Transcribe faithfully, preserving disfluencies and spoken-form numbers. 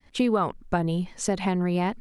"She won't, Bunny," said Henriette.